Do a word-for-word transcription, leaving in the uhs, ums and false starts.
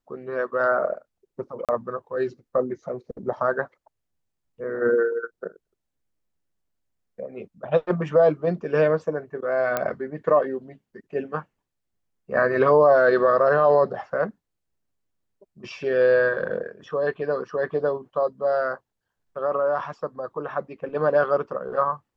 كلية بقى بتبقى ربنا كويس، بتصلي الصلاة قبل حاجة. آه، يعني ما بحبش بقى البنت اللي هي مثلا تبقى بمية رأي ومية كلمة، يعني اللي هو يبقى رأيها واضح، فاهم؟ مش آه، شوية كده وشوية كده، وتقعد بقى تغير رأيها حسب ما كل حد يكلمها لا غيرت رأيها.